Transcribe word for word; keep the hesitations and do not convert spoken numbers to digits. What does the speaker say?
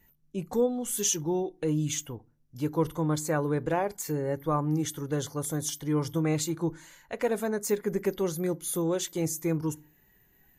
E como se chegou a isto? De acordo com Marcelo Ebrard, atual Ministro das Relações Exteriores do México, a caravana de cerca de catorze mil pessoas que em setembro